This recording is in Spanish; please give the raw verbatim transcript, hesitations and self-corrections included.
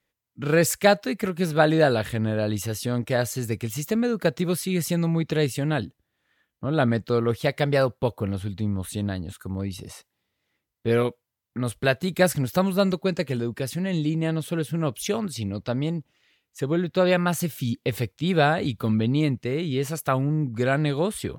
rescato y creo que es válida la generalización que haces de que el sistema educativo sigue siendo muy tradicional, ¿no? La metodología ha cambiado poco en los últimos cien años, como dices. Pero nos platicas que nos estamos dando cuenta que la educación en línea no solo es una opción, sino también se vuelve todavía más efi- efectiva y conveniente y es hasta un gran negocio.